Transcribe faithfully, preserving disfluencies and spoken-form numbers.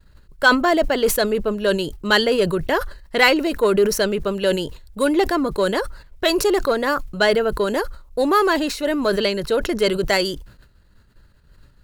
కంభాలపల్లి సమీపంలోని మల్లయ్యగుట్ట, రైల్వే కోడూరు సమీపంలోని గుండ్లకమ్మ కోన, పెంచలకోన, భైరవకోన, ఉమామహేశ్వరం మొదలైన చోట్ల జరుగుతాయి.